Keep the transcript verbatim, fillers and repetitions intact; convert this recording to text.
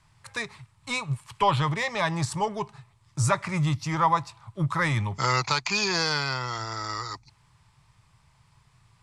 и в то же время они смогут закредитировать Украину. Такие